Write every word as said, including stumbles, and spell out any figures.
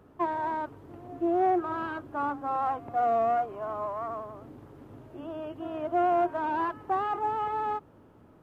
힘없어서요 이 길을 갔다라